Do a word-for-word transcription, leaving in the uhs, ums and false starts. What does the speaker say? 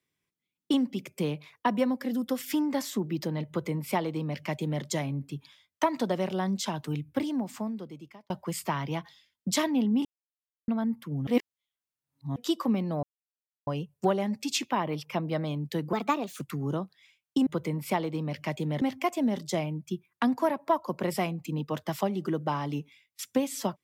In Pictet abbiamo creduto fin da subito nel potenziale dei mercati emergenti, tanto da aver lanciato il primo fondo dedicato a quest'area già nel millenovecentonovantuno. Chi come noi vuole anticipare il cambiamento e guardare al futuro, il potenziale dei mercati, emer- mercati emergenti, ancora poco presenti nei portafogli globali, spesso a